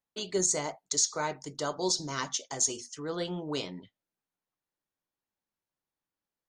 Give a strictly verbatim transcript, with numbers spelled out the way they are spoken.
Gazette described the doubles match as a thrilling win.